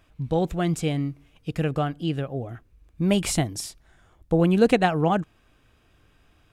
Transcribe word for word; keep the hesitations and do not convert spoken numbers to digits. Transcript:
Both went in. It could have gone either or. Makes sense. But when you look at that Rod